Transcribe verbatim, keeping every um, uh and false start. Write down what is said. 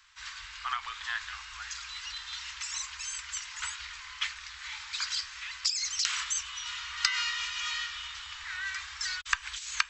Con nào bự nha, nhỏ không lấy.